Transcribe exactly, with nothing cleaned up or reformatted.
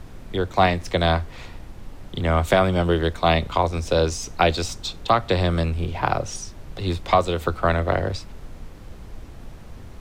your client's gonna, you know, a family member of your client calls and says, I just talked to him and he has, he's positive for coronavirus.